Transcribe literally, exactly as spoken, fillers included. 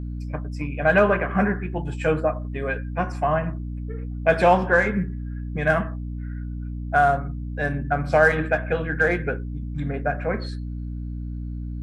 cup of tea. And I know like a hundred people just chose not to do it. That's fine. That's y'all's grade, you know? Um, and I'm sorry if that kills your grade, but you made that choice.